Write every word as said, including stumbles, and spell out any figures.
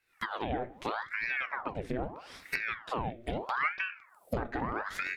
Marca